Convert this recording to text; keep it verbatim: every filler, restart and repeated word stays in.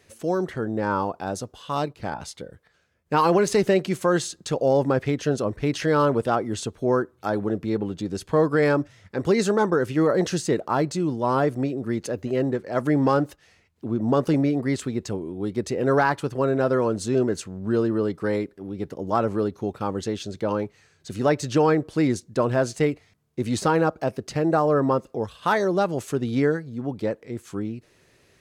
formed her now as a podcaster. Now, I want to say thank you first to all of my patrons on Patreon. Without your support, I wouldn't be able to do this program. And please remember, if you are interested, I do live meet and greets at the end of every month. We monthly meet and greets. We get to we get to interact with one another on Zoom. It's really, really great. We get a lot of really cool conversations going. So if you'd like to join, please don't hesitate. If you sign up at the ten dollars a month or higher level for the year, you will get a free